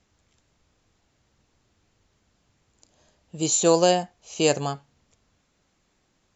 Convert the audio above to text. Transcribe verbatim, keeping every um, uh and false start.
веселая ферма